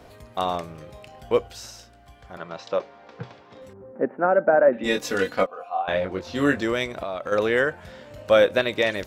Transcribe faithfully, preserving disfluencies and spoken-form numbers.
Um, whoops, kind of messed up. It's not a bad idea to recover high, which you were doing uh, earlier, but then again, if